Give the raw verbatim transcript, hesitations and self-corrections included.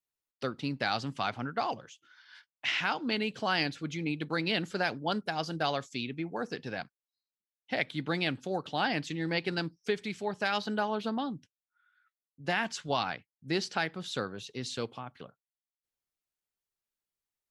thirteen thousand five hundred dollars. How many clients would you need to bring in for that one thousand dollars fee to be worth it to them? Heck, you bring in four clients and you're making them fifty-four thousand dollars a month. That's why this type of service is so popular.